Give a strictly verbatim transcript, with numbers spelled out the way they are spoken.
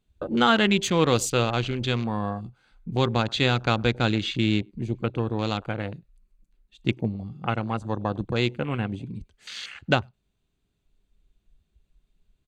N-are nicio rost să ajungem uh, vorba aceea ca Becali și jucătorul ăla care știi cum a rămas vorba după ei, că nu ne-am jignit. Da.